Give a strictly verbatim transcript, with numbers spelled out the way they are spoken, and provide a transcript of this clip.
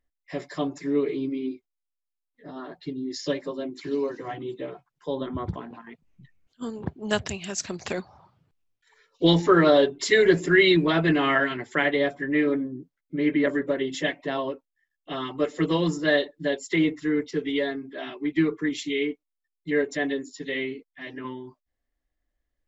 have come through, Amy, uh, can you cycle them through, or do I need to pull them up on mine? Um, nothing has come through. Well, for a two to three webinar on a Friday afternoon, maybe everybody checked out. Uh, but for those that, that stayed through to the end, uh, we do appreciate your attendance today. I know